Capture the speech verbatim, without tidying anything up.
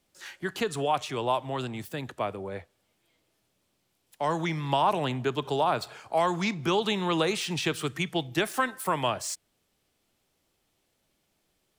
Your kids watch you a lot more than you think, by the way. Are we modeling biblical lives? Are we building relationships with people different from us?